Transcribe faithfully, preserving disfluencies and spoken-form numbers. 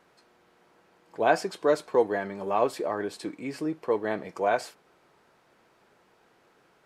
Glass Express programming allows the artist to easily program a glass